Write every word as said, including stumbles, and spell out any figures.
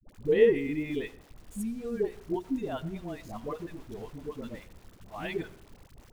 bay ഏരിയയിലെ സിഇഒയുടെ ഒത്തിരി അധികമായ ശമ്പളത്തെ കുറിച്ച് ഓർക്കുമ്പോൾ തന്നെ ഭയങ്കര